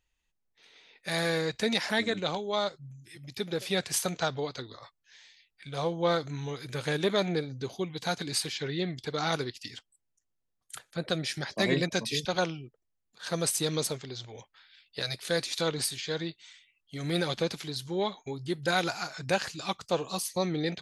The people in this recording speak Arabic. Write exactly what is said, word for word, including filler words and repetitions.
آه تاني حاجة اللي هو بتبدأ فيها تستمتع بوقتك بقى، اللي هو م- ده غالبا الدخول بتاعت الاستشاريين بتبقى أعلى بكتير. فأنت مش محتاج ان صحيح، انت صحيح. تشتغل خمس أيام مثلا في الأسبوع، يعني كفاية تشتغل استشاري يومين أو ثلاثة في الأسبوع وتجيب ده على دخل أكتر أصلا من اللي أنت